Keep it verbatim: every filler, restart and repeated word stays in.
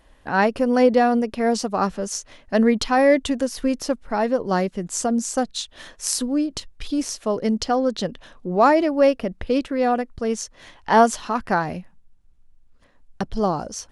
I can lay down the cares of office and retire to the sweets of private life in some such sweet, peaceful, intelligent, wide-awake and patriotic place as Hawkeye. Applause.